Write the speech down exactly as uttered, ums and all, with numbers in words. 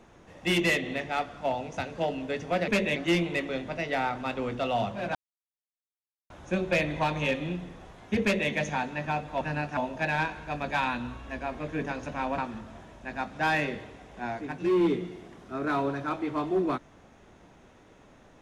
ดีเด่นนะครับของสังคมโดยเฉพาะอย่างเป็นอย่างยิ่งในเมืองพัทยามาโดยตลอดซึ่งเป็นความเห็นที่เป็นเอกฉันท์นะครับของคณะของคณะกรรมการนะครับก็คือทางสภาวัฒนธรรมนะครับได้คัดที่เรานะครับมีความมุ่งหวัง